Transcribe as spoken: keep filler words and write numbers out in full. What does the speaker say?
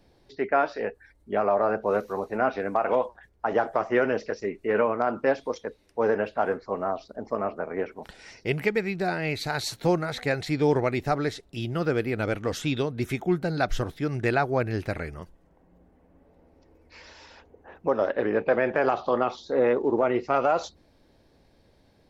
y a la hora de poder promocionar. Sin embargo, hay actuaciones que se hicieron antes pues que pueden estar en zonas en zonas de riesgo. ¿En qué medida esas zonas que han sido urbanizables y no deberían haberlo sido dificultan la absorción del agua en el terreno? Bueno, evidentemente las zonas eh, urbanizadas